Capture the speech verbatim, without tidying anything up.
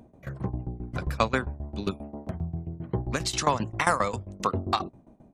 The color blue. Let's draw an arrow for up.